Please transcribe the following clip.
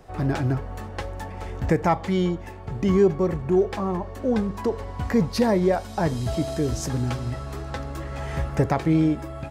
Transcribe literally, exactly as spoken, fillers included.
anak-anak. Tetapi dia berdoa untuk kejayaan kita sebenarnya. Tetapi